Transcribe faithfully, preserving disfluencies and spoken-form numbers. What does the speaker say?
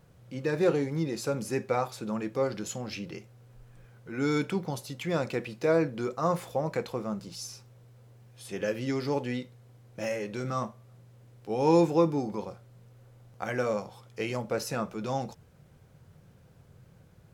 Il avait réuni les sommes éparses dans les poches de son gilet. Le tout constituait un capital de un franc quatre-vingt-dix. C'est la vie aujourd'hui, mais demain, pauvre bougre. Alors, ayant passé un peu d'encre,